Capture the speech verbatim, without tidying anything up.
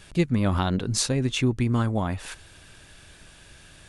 Give me your hand and say that you will be my wife.